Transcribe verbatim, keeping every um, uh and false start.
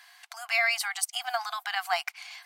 blueberries or just even a little bit of like